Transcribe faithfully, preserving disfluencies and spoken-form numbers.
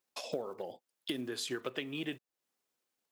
horrible in this year, but they needed